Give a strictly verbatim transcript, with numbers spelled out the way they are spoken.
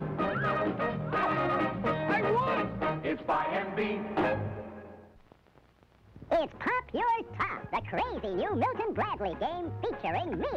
I won! It's by M B. It's Pop Yours Top, the crazy new Milton Bradley game featuring me.